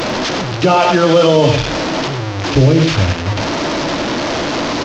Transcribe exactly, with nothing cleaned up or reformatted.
got your little boyfriend.